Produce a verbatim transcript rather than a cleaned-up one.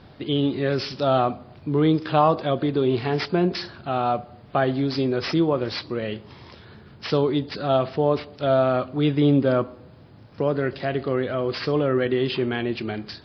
In is uh, marine cloud albedo enhancement uh, by using the seawater spray. So it uh, falls uh, within the broader category of solar radiation management.